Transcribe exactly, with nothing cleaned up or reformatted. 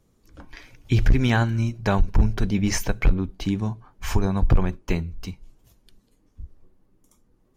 I primi anni da un punto di vista produttivo furono promettenti.